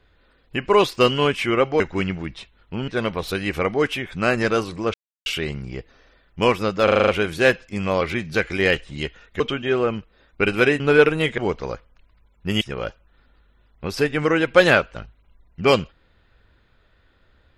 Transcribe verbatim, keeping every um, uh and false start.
И просто ночью работу какую-нибудь, умышленно посадив рабочих на неразглашение. Можно даже взять и наложить заклятие. Как-то делом предварительно наверняка работало. Ничего. Но с этим вроде понятно. Дон,